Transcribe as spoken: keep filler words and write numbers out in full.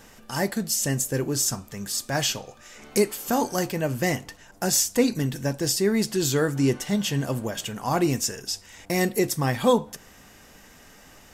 I could sense that it was something special. It felt like an event, a statement that the series deserved the attention of Western audiences, and it's my hope